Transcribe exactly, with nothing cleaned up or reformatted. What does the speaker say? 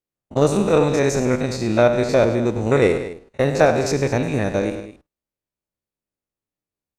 महसूल कर्मचारी संघटनेचे जिल्हाध्यक्ष अरविंद घोंगडे यांच्या अध्यक्षतेखाली घेण्यात आली।